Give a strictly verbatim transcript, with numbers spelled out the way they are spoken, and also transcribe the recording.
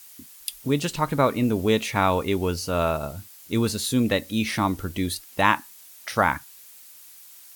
we just talked about in The Witch how it was uh, it was assumed that Esham produced that track.